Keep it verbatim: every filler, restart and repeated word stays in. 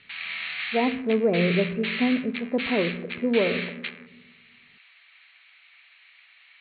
That's the way the system is supposed to work.